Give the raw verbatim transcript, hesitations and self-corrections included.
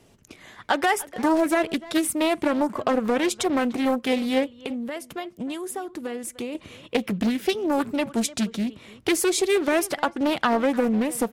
अगस्त दो हज़ार इक्कीस में प्रमुख और वरिष्ठ मंत्रियों के लिए इन्वेस्टमेंट न्यू साउथ वेल्स के एक ब्रीफिंग नोट ने पुष्टि की कि सुश्री वेस्ट अपने आवेदन में